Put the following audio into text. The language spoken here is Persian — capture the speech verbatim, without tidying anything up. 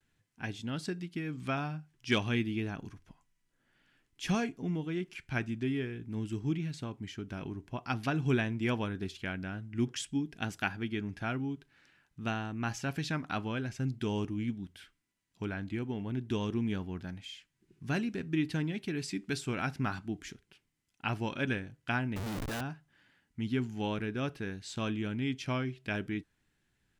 اجناس دیگه و جاهای دیگه در اروپا. چای اون موقع یک پدیده نوظهوری حساب میشد در اروپا. اول هلندیا واردش کردن، لوکس بود، از قهوه گرونتر بود و مصرفش هم اوایل اصلا دارویی بود. هلندیا به عنوان دارو می آوردنش. ولی به بریتانیا که رسید به سرعت محبوب شد. اوایل قرن هجدهم میگه واردات سالیانه چای در بریت...